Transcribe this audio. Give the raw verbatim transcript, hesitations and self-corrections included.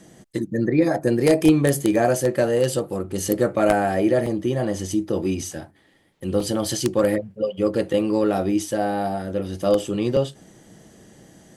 Sí, Tendría, tendría que investigar acerca de eso porque sé que para ir a Argentina necesito visa. Entonces no sé si, por ejemplo, yo que tengo la visa de los Estados Unidos,